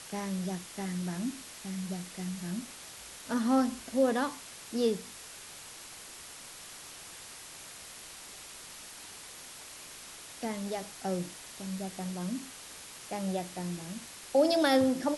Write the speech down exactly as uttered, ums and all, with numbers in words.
càng giặt càng bẩn, càng giặt càng bẩn. À, thôi thua đó. Gì càng giặt, ừ càng giặt càng bẩn, càng giặt càng bẩn. Ủa nhưng mà không